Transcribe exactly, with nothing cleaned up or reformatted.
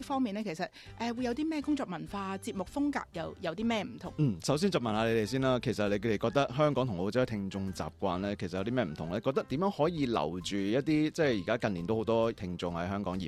方面咧，其實誒、呃、會有啲咩工作文化、節目風格又有啲咩唔同？嗯，首先就問下你哋先啦。其實你哋覺得香港同澳洲嘅聽眾習慣咧，其實有啲咩唔同咧？覺得點樣可以留住一啲即係而家近年都好多聽眾喺香港移